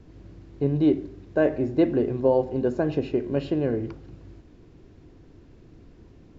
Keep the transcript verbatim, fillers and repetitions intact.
indeed tech is deeply involved in the censorship machinery